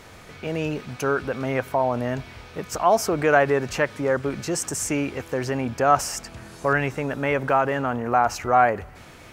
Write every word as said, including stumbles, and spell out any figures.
any dirt that may have fallen in. It's also a good idea to check the air boot just to see if there's any dust or anything that may have got in on your last ride.